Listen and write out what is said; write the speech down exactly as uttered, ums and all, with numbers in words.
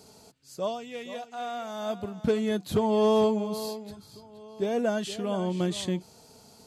سایه ابر پی توست، دلش را مشک